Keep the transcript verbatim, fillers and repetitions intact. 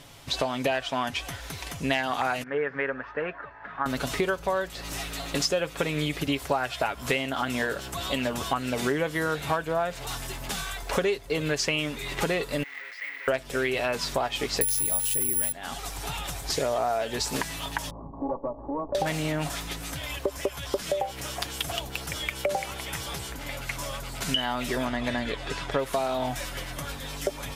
installing dash launch. Now I may have made a mistake on the computer part. Instead of putting updflash.bin on your in the on the root of your hard drive, put it in the same put it in the same directory as Flash three sixty. I'll show you right now. So uh, just menu, now you're gonna gonna get pick a profile.